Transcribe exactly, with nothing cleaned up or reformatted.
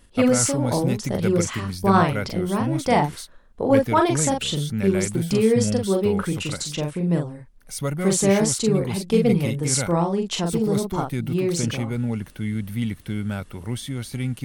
He was so old that he was half blind and rather deaf, but with one exception, he was the dearest of living creatures to Geoffrey Miller. For Sarah Stewart had given him the sprawly, chubby little pup years ago.